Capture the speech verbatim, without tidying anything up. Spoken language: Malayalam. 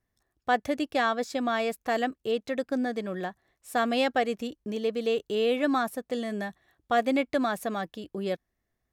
പദ്ധതിക്കാവശ്യമായ സ്ഥലം ഏറ്റെടുക്കുന്നതിനുള്ള സമയപരിധി നിലവിലെ ഏഴ് മാസത്തിൽ നിന്ന് പതിനെട്ട് മാസമാക്കി ഉയർത്തി.